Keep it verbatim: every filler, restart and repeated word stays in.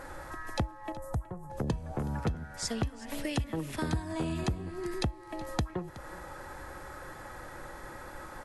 So you're afraid of falling.